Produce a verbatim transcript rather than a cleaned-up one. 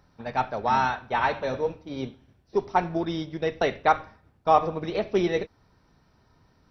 นะครับแต่ว่าย้ายไปร่วมทีมสุพรรณบุรียูไนเต็ดครับก็สุพรรณบุรี เอฟ ซี เลย